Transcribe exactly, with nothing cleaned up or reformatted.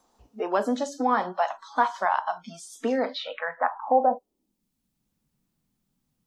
It wasn't just one, but a plethora of these spirit shakers that pulled us